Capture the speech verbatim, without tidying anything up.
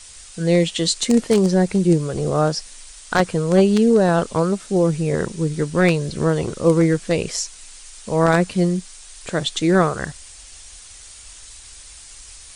And there's just two things I can do, Moneylaws. I can lay you out on the floor here with your brains running over your face, or I can trust to your honor.